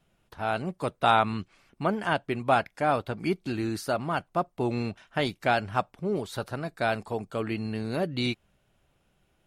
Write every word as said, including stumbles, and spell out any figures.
ฐานก็ตามมันอาจเป็นบาทก้าวทำอิฐหรือสามารถปรับปรุงให้การรับรู้สถานการณ์ของเกาหลีเหนือดี